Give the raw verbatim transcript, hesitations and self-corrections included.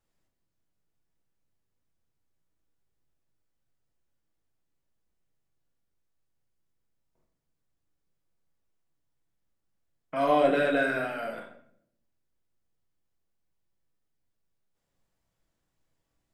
اه لا لا.